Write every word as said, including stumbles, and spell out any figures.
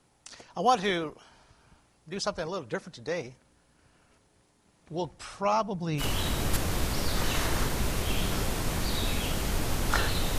I want to do something a little different today. We'll probably